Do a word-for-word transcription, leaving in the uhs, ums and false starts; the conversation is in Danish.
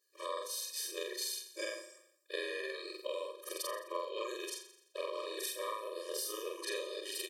og Cincinnati. Ja. Øhm, og kontrakten var over et. Der var en ekspert, der havde siddet og vurderet, at vi